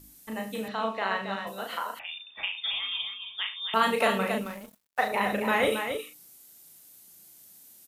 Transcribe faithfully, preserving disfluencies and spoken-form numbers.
อันนั้นกินข้าวกันแล้วเขาก็ถามบ้านด้วยกันไหมแต่งงานกันไหม